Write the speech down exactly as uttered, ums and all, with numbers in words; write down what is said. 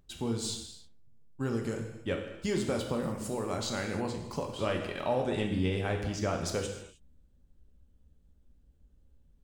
was really good. Yep. He was the best player on the floor last night, and it wasn't even close. Like, all the N B A hype he's gotten, especially